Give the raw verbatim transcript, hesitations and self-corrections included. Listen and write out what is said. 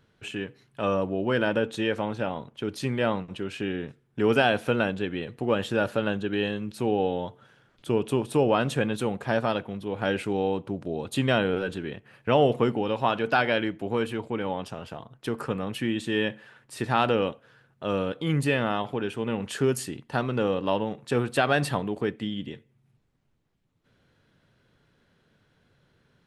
就是呃，我未来的职业方向就尽量就是留在芬兰这边，不管是在芬兰这边做做做做完全的这种开发的工作，还是说读博，尽量留在这边。然后我回国的话，就大概率不会去互联网厂商，就可能去一些其他的呃硬件啊，或者说那种车企，他们的劳动就是加班强度会低一点。